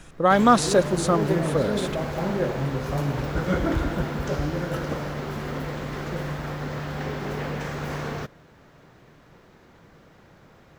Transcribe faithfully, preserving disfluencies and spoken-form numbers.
But I must settle something first.